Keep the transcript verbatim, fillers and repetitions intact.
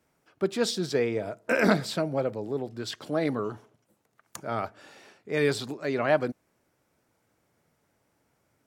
But just as a uh, somewhat of a little disclaimer, uh, it is, you know, I have a